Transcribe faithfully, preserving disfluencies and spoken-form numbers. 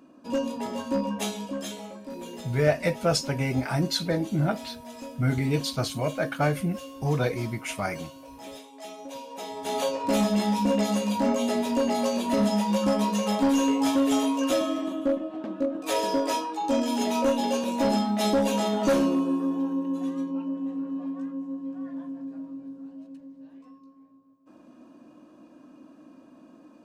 Wer etwas dagegen einzuwenden hat, möge jetzt das Wort ergreifen oder ewig schweigen.